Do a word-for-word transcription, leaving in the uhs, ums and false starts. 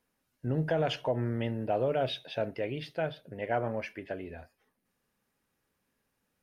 Nunca las comendadoras santiaguistas negaban hospitalidad.